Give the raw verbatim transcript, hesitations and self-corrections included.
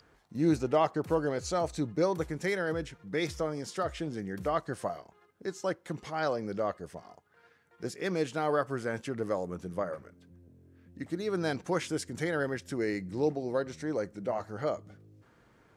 Use the Docker program itself to build the container image based on the instructions in your Docker file. It's like compiling the Docker file. This image now represents your development environment. You can even then push this container image to a global registry like the Docker Hub.